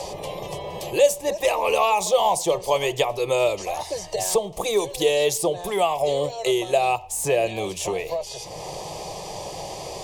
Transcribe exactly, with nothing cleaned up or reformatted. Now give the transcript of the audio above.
Laisse-les perdre leur argent sur le premier garde-meuble. Ils sont pris au piège, sont plus un rond, et là, c'est à nous de jouer.